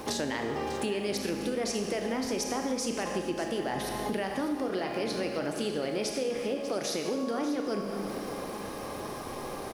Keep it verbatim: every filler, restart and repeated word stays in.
personal. Tiene estructuras internas estables y participativas, razón por la que es reconocido en este eje por segundo año con...